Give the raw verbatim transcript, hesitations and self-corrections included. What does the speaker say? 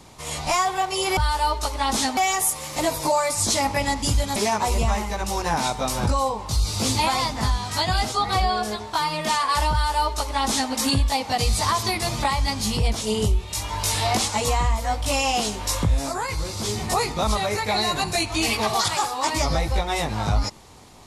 El Ramirez, araw pagtaas ng best. And of course, syempre nandito na. Kaya mag-invite ka na muna habang... Go! Invite na. Uh, manood po kayo ng Pyra araw-araw pagtaas na maghihintay pa rin sa afternoon prime ng G M A. Ayan, okay. Alright. Uy, ba, mabait ka ngayon. Mabait ka ngayon, ha?